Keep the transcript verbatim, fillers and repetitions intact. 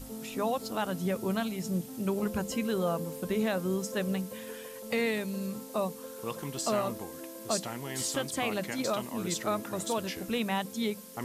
shorts, så var der de her underlige, sådan, nogle partiledere for det her hvide stemning. Øhm, og, Welcome to Soundboard, the Steinway and Sons podcast on artistry and craftsmanship. Og så taler de offentligt om, hvor stort et problem er, at de ikke